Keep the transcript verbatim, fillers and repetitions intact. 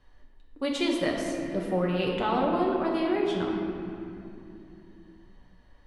Which is this, the forty-eight dollar one or the original?